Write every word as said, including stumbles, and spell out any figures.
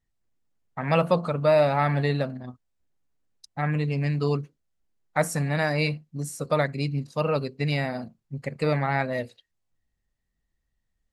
عمال افكر بقى هعمل ايه لما اعمل إيه اليومين دول. حاسس ان انا ايه لسه طالع جديد متخرج، الدنيا مكركبه معايا على الاخر.